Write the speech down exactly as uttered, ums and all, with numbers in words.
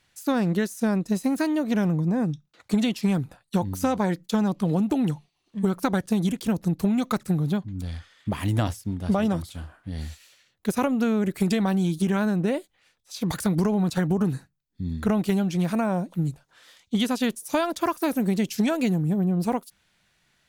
마크스와 엥겔스한테 생산력이라는 거는 굉장히 중요합니다. 역사 음. 발전의 어떤 원동력, 음. 뭐 역사 발전을 일으키는 어떤 동력 같은 거죠. 네, 많이 나왔습니다. 많이 나왔죠. 예. 그 사람들이 굉장히 많이 얘기를 하는데 사실 막상 물어보면 잘 모르는 음. 그런 개념 중에 하나입니다. 이게 사실 서양 철학사에서는 굉장히 중요한 개념이에요. 왜냐하면 서학